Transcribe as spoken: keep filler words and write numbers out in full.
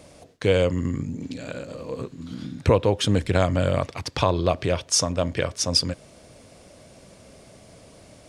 Och eh, pratar också mycket det här med att, att palla piazzan, den piazzan som är